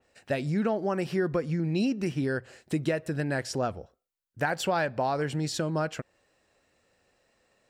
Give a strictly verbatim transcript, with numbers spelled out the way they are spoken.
that you don't want to hear, but you need to hear to get to the next level. That's why it bothers me so much.